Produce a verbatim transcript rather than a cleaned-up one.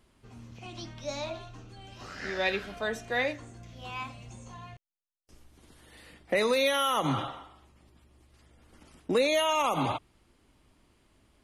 Pretty good. You ready for first grade? Yeah. Hey, Liam! Liam!